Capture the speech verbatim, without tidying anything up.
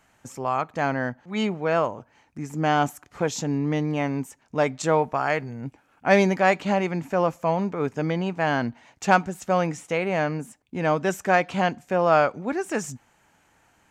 This lockdowner, we will. These mask-pushing minions like Joe Biden. I mean, the guy can't even fill a phone booth, a minivan. Trump is filling stadiums. You know, this guy can't fill a... What is this